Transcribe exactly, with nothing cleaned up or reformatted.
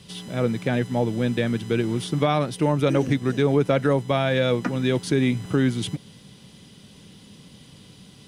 out in the county from all the wind damage, but it was some violent storms I know people are dealing with. I drove by uh, one of the Elk City crews this morning.